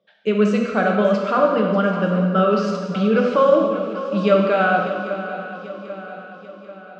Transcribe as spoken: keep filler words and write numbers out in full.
It was incredible. It was probably one of the most beautiful yoga